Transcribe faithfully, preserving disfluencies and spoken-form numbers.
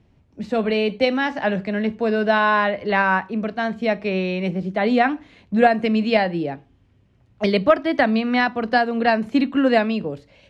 sobre temas a los que no les puedo dar la importancia que necesitarían durante mi día a día. El deporte también me ha aportado un gran círculo de amigos